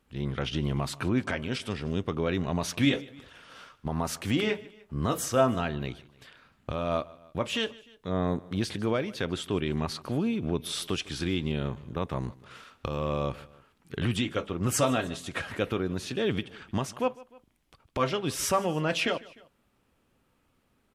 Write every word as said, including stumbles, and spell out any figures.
день рождения Москвы, конечно же, мы поговорим о Москве. О Москве национальной. Вообще, если говорить об истории Москвы, вот с точки зрения, да, там, людей, которые, национальности, которые населяли, ведь Москва, пожалуй, с самого начала